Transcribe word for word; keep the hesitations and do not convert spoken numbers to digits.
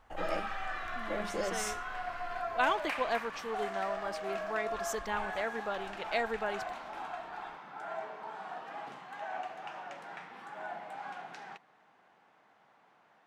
that way. Versus... So, I don't think we'll ever truly know unless we were able to sit down with everybody and get everybody's...